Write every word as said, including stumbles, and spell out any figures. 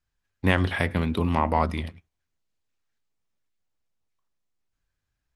نعمل حاجة من دول مع بعض يعني.